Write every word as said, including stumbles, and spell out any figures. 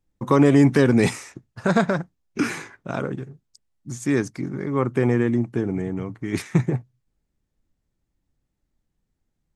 con el internet. Claro, yo. Sí, es que es mejor tener el internet, ¿no? Que